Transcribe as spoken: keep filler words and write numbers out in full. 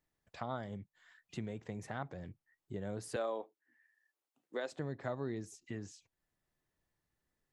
time to make things happen, you know? So rest and recovery is, is